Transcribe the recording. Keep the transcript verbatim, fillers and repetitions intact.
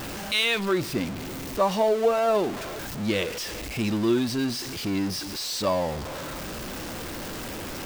everything, the whole world, yet he loses his soul.